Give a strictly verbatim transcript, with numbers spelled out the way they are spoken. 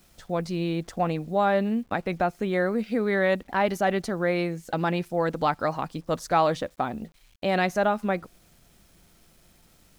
twenty twenty-one. I think that's the year we were in. I decided to raise money for the Black Girl Hockey Club Scholarship Fund. And I set off my